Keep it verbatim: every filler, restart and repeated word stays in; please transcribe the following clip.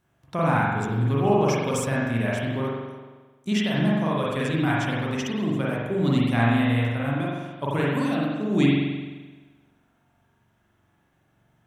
találkozunk, mikor olvasjuk a Szentírást, mikor Isten meghallgatja az imádságokat, és tudunk vele kommunikálni ilyen értelemben, akkor egy olyan új